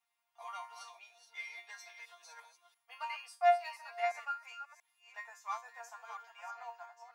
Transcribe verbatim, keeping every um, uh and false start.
మిమ్మల్ని ఇన్స్పైర్ చేసిన దేశభక్తి లేక స్వాతంత్ర సమరయోధులు ఎవరో ఉన్నారా?